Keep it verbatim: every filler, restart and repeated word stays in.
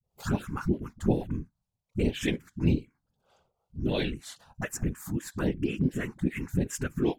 Krach machen und toben. Er schimpft nie. Neulich, als ein Fußball gegen sein Küchenfenster flog,